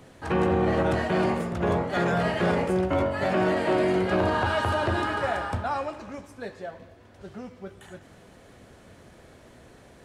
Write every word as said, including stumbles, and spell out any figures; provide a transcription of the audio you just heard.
Now I want the group split, yeah. The group with, with